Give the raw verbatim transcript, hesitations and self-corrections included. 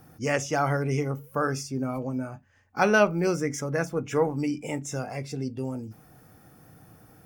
Yes, y'all heard it here first. You know, I wanna. I love music, so that's what drove me into actually doing